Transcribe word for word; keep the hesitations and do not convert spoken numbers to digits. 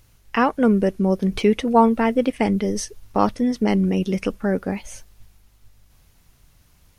Outnumbered more than two to one by the defenders, Barton's men made little progress.